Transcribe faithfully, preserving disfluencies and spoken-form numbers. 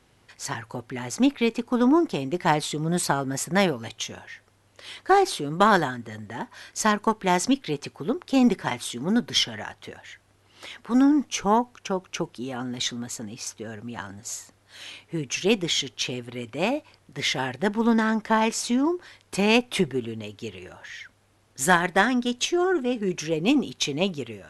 Sarkoplazmik retikulumun kendi kalsiyumunu salmasına yol açıyor. Kalsiyum bağlandığında sarkoplazmik retikulum kendi kalsiyumunu dışarı atıyor. Bunun çok çok çok iyi anlaşılmasını istiyorum yalnız. Hücre dışı çevrede dışarıda bulunan kalsiyum T tübülüne giriyor. Zardan geçiyor ve hücrenin içine giriyor.